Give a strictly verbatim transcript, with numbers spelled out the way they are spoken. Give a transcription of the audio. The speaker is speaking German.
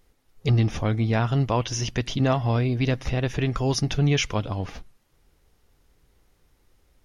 In den Folgejahren baute sich Bettina Heu wieder Pferde für den großen Turniersport auf.